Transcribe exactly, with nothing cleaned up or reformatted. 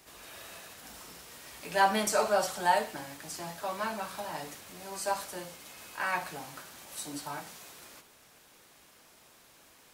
Ik laat mensen ook wel eens geluid maken. Dan zeg ik gewoon, maak maar geluid. Een heel zachte A-klank. Of soms hard.